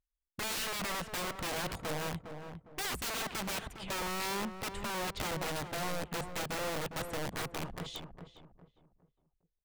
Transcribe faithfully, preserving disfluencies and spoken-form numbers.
باید درست باید کارات خورد مثلا که وقت کمی بتونی چند دقیقه از بدن و سرطان باشی.